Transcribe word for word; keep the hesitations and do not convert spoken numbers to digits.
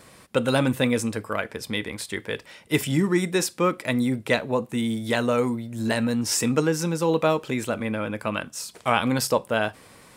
But the lemon thing isn't a gripe, it's me being stupid. If you read this book and you get what the yellow lemon symbolism is all about, please let me know in the comments. Alright, I'm gonna stop there.